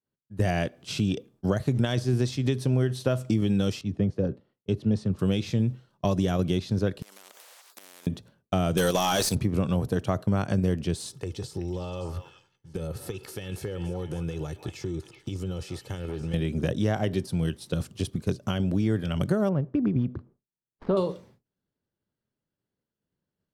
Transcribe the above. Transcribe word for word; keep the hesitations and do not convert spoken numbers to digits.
that she recognizes that she did some weird stuff, even though she thinks that it's misinformation. All the allegations that came out, and, uh, they're lies, and people don't know what they're talking about, and they're just they just love the fake fanfare more than they like the truth. Even though she's kind of admitting that, yeah, I did some weird stuff just because I'm weird and I'm a girl and beep beep beep. So